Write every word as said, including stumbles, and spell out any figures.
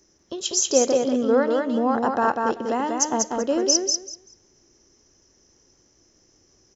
Interested in learning more about the events I produce?